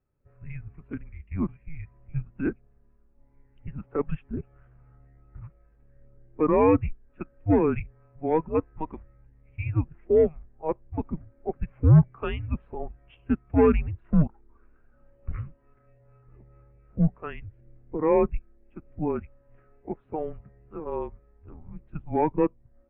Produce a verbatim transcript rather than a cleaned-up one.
he is the presiding deity, or he lives there, he is established there. Paradi Chatvari Vagatmakam, he is of the form, Atmakam, of the four kinds of sound. Chatvari means four. Four kinds. Paradi Chatvari of sound, uh, which is Vagat,